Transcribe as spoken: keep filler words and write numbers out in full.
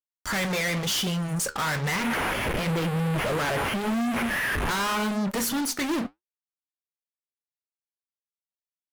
primary machines are Mac and they use a lot of Teams, um, this one's for you.